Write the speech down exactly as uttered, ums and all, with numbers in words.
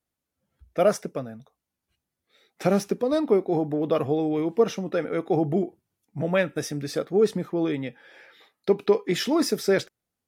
Тарас Степаненко. Тарас Степаненко, у якого був удар головою у першому таймі, у якого був момент на сімдесят восьмій хвилині. Тобто йшлося все ж